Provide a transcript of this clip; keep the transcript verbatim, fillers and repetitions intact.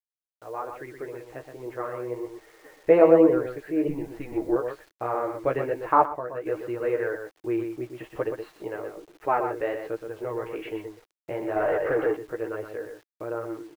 A lot of three D printing is testing and trying and failing or succeeding and seeing what works. Um, but in the top part that you'll see later, we, we just put it, you know, flat on the bed so there's no rotation, and uh, it printed, printed nicer. But um,